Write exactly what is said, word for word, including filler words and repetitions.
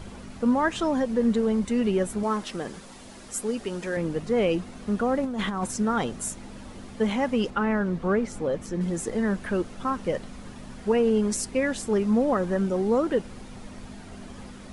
The marshal had been doing duty as watchman, sleeping during the day and guarding the house nights, the heavy iron bracelets in his inner coat pocket weighing scarcely more than the loaded